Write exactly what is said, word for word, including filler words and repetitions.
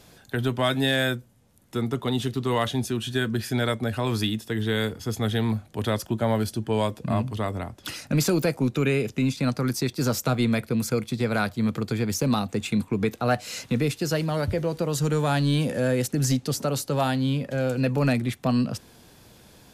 Každopádně tento koníček, tuto vášeň si určitě bych si nerad nechal vzít, takže se snažím pořád s klukama vystupovat a hmm. pořád hrát. My se u té kultury v Týništi nad Orlicí ještě zastavíme, k tomu se určitě vrátíme, protože vy se máte čím chlubit, ale mě by ještě zajímalo, jaké bylo to rozhodování, jestli vzít to starostování nebo ne, když pan